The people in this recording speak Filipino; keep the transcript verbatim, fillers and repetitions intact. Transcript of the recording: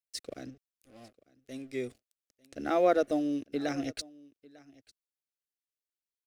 Kuan. Thank you. Tanawa ra tong ilang